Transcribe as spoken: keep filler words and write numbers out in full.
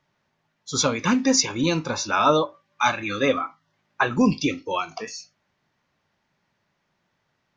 Sus habitantes se habían trasladado a Riodeva algún tiempo antes.